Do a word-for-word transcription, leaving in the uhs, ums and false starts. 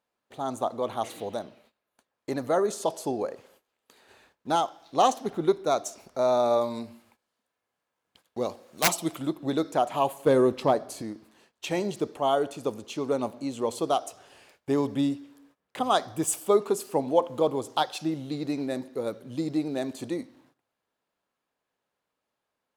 plans that God has for them in a very subtle way. Now, last week we looked at, um, well, last week look, we looked at how Pharaoh tried to change the priorities of the children of Israel so that they would be kind of like disfocused from what God was actually leading them, uh, leading them to do.